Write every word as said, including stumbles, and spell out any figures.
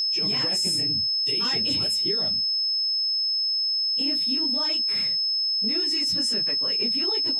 yes. recommendations. I, Let's hear them. If you like Newsies specifically, if you like the